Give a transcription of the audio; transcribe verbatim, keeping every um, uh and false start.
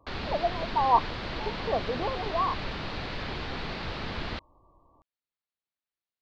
จะยังไงต่อเกิดไปด้วยเลยอ่ะ